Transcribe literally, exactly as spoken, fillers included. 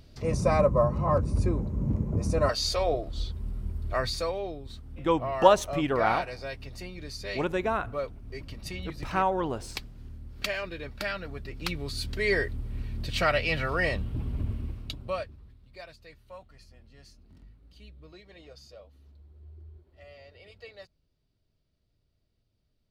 inside of our hearts too. It's in our souls. Our souls go bust Peter God, out. As I continue to say, what have they got? But it continues They're to powerless. Get pounded and pounded with the evil spirit to try to enter in. But you got to stay focused and just keep believing in yourself. And anything that's